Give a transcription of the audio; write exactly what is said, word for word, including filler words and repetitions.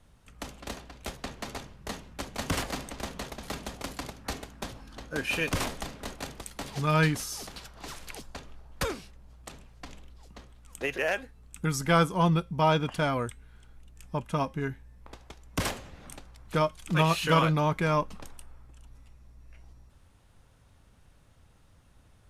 Oh shit. Nice. They dead? There's the guys on the by the tower. Up top here. Got knock, got a knockout.